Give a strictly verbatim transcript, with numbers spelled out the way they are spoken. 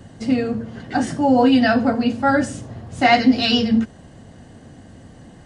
to a school, you know, where we first sat in aid and